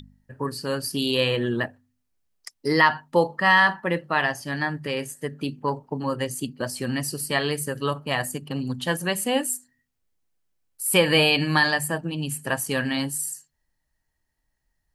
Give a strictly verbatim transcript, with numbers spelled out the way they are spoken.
recursos y el, la poca preparación ante este tipo como de situaciones sociales es lo que hace que muchas veces se den malas administraciones